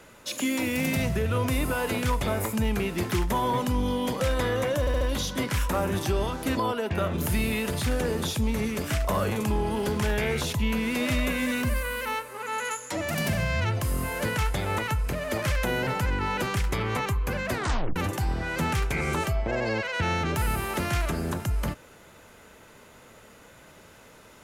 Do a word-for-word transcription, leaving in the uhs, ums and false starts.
عشقی دلو میبری و پس نمیدی تو بانو عشقی، هر جا که بالتم زیر چشمی آی مومشکی.